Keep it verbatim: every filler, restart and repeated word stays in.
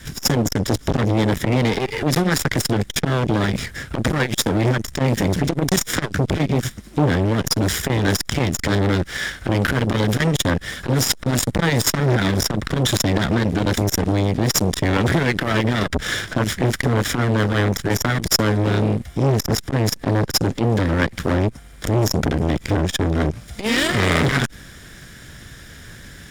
things and just plugging anything in. It, it was almost like a sort of childlike approach that we had to do things. We, we just felt completely, you know, like sort of fearless kids going on a, an incredible adventure. And I, I suppose somehow, subconsciously, that meant that the things that we listened to when we were growing up have, have kind of found their way onto this album. So, um, yes, I suppose in a sort of indirect way, there is a bit of Nick Cave syndrome. Yeah!